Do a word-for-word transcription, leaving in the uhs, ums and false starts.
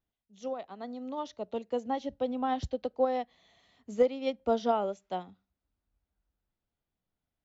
Джой, она немножко, только значит, понимаешь, что такое зареветь, пожалуйста.